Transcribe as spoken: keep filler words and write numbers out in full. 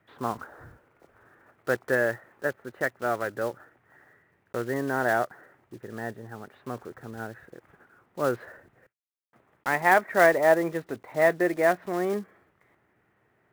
smoke. But uh, that's the check valve I built. Goes in, not out. You can imagine how much smoke would come out if it was. I have tried adding just a tad bit of gasoline